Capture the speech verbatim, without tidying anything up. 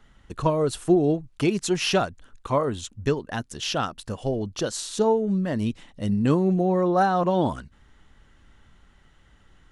The car is full, gates are shut, cars built at the shops to hold just so many and no more allowed on.